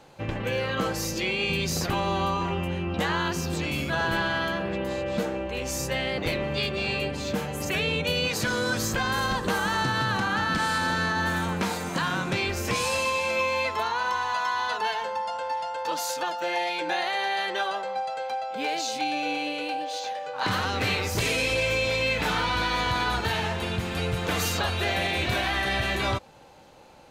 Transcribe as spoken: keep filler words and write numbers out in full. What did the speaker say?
Milostí svou nás přijímáš, ty se neměníš, stejný zůstáváš. A my vzýváme to svaté jméno Ježíš. A my vzýváme to svaté